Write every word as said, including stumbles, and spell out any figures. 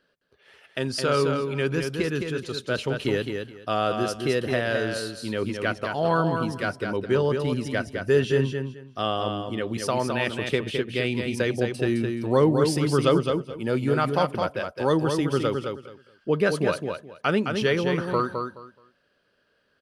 And so, and so, you know, this, you know, this kid, kid is just, is just a special, special kid. kid. Uh, uh, this, this kid, kid has, you know, he's, you know, got, he's got the arm, arm he's got, he's got the mobility, mobility he's got he's the vision. vision. Um, um, you know, we you know, saw we in the national championship game, game, he's able to throw receivers open. You know, you and I've talked about that. Throw receivers open. Well, guess what? I think Jalen Hurts